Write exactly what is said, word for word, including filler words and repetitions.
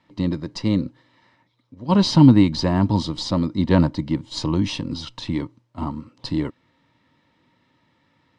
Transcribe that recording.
into the tin. What are some of the examples of some of, you don't have to give solutions to your, um, to your